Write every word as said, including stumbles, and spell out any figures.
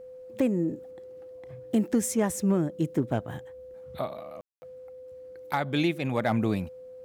tin entusiasme itu Bapak? Uh, I believe in what I'm doing.